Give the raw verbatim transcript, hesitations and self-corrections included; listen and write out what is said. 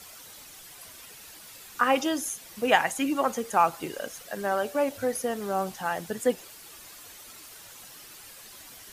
I just, but yeah, I see people on TikTok do this, and they're like, right person, wrong time, but it's like,